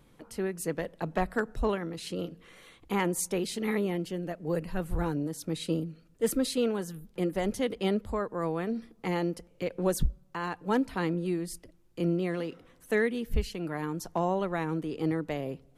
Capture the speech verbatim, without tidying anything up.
to exhibit a Becker puller machine and stationary engine that would have run this machine. This machine was invented in Port Rowan, and it was at one time used in nearly thirty fishing grounds all around the Inner Bay.